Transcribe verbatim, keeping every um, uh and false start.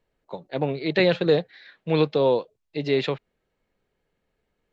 কম, এবং এটাই আসলে মূলত এই যে এইসব